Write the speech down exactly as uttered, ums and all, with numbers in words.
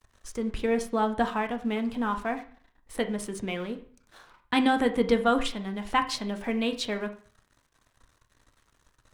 and purest love the heart of man can offer, said Missus Maylie. I know that the devotion and affection of her nature re-